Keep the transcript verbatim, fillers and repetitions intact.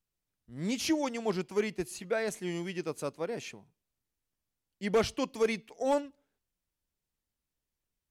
ничего не может творить от себя, если не увидит Отца Творящего. Ибо что творит Он,